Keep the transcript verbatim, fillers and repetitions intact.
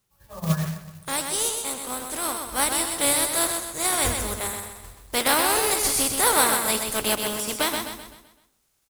Allí encontró varios relatos de aventura, pero aún necesitaba la historia principal.